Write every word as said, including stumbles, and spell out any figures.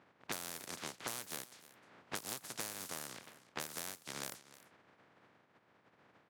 dive into a project that looks at that environment, that vacuum, that